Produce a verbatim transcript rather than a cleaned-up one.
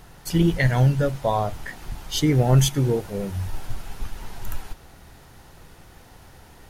Mostly around the park. She wants to go home.